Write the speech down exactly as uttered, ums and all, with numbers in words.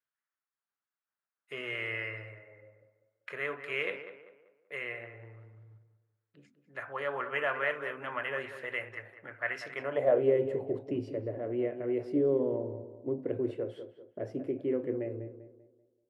Eh, creo que eh, las voy a volver a ver de una manera diferente. Me parece que no les había hecho justicia, les había, había sido muy prejuicioso. Así que quiero que me,